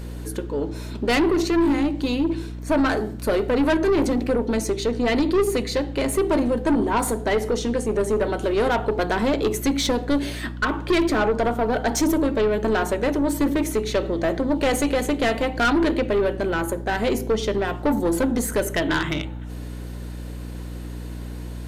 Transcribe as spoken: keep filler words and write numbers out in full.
को। Then question है कि सॉरी परिवर्तन एजेंट के रूप में शिक्षक, यानी कि शिक्षक कैसे परिवर्तन ला सकता है। इस क्वेश्चन का सीधा सीधा मतलब ये, और आपको पता है एक शिक्षक आपके चारों तरफ अगर अच्छे से कोई परिवर्तन ला सकता है तो वो सिर्फ एक शिक्षक होता है। तो वो कैसे कैसे क्या क्या काम करके परिवर्तन ला सकता है, इस क्वेश्चन में आपको वो सब डिस्कस करना है।